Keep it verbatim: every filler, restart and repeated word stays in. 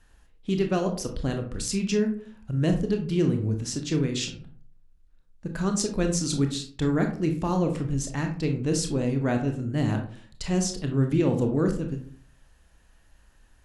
He develops a plan of procedure, a method of dealing with the situation. The consequences which directly follow from his acting this way rather than that test and reveal the worth of it.